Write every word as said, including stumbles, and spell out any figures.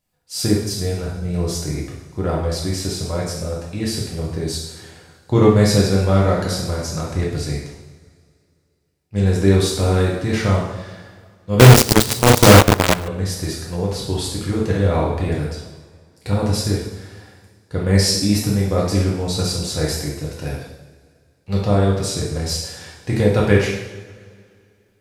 Sirds vienmēr mīlestība, kurā mēs visi esam aicināti iesakņoties, kuru mēs aizvien vairāk esam aicināti iepazīt. Mīļais Dievs, tā ir tiešām no vienas puses noslēpuma un mistiska, no otras puses tik ļoti reāla pieredze. Kā tas ir, ka mēs īstenībā dziļumos esam saistīti ar Tevi? Nu tā jau tas ir. Mēs tikai tāpēc